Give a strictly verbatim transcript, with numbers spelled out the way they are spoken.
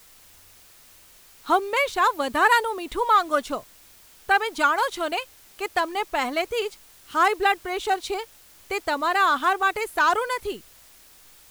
હંમેશા વધારાનું મીઠું માંગો છો! તમે જાણો છો ને કે તમને પહેલેથી જ હાઈ બ્લડ પ્રેશર છે. તે તમારા આહાર માટે સારું નથી.